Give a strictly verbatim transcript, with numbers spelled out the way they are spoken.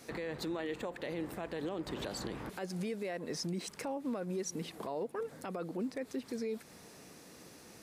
Meine Tochter hin, Vater lohnt sich das nicht. Also wir werden es nicht kaufen, weil wir es nicht brauchen. Aber grundsätzlich gesehen